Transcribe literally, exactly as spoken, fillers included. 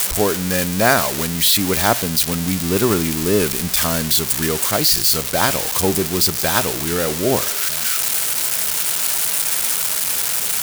important than now when you see what happens when we literally live in times of real crisis, of battle. COVID was a battle. We were at war.